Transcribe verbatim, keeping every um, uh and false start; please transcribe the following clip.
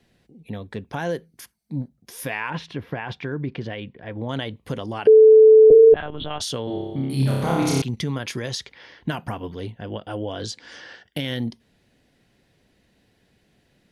you know, good pilot fast or faster because I, I one, I put a lot of, I was also, you know, probably taking too much risk. Not probably, I, I was. And